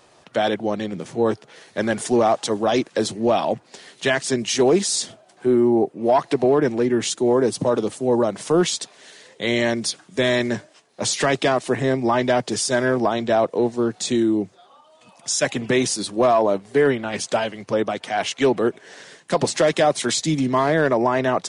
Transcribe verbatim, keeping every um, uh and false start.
batted one in in the fourth, and then flew out to right as well. Jackson Joyce, who walked aboard and later scored as part of the four-run first, and then a strikeout for him, lined out to center, lined out over to second base as well. A very nice diving play by Cash Gilbert. A couple strikeouts for Stevie Meyer and a line out